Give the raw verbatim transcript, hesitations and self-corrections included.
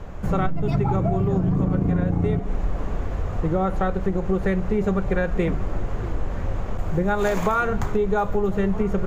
seratus tiga puluh sobat kreatif, seratus tiga puluh sentimeter sobat kreatif, dengan lebar tiga puluh sentimeter